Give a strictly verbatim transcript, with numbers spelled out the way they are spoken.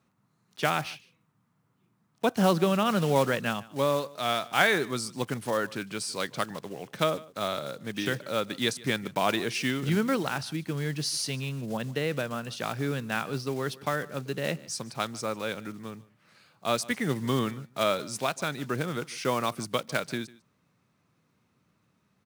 Josh, what the hell's going on in the world right now? Well, uh, I was looking forward to just like talking about the World Cup, uh, maybe sure. uh, the E S P N The Body issue. Do you remember last week when we were just singing One Day by Manisyahu, and that was the worst part of the day? Sometimes I lay under the moon. Uh, speaking of moon, uh, Zlatan Ibrahimovic showing off his butt tattoos.